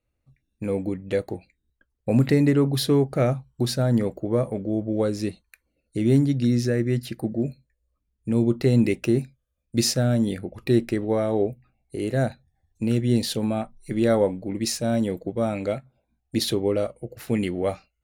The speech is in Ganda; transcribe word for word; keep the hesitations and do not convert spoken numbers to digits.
n'oguddako. Omutendera ogusooka gusaanye okuba ogw'obuwaze. Ebyenjigiriza eby'ekikugu n'obutendeke bisaanye okuteekebwawo era n'ebyensoma ebya waggulu bisaanye okuba nga bisobola okufunibwa.